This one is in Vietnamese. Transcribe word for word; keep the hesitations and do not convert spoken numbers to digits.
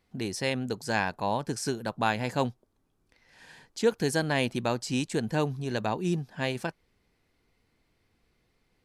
để xem độc giả có thực sự đọc bài hay không. Trước thời gian này thì báo chí truyền thông như là báo in hay phát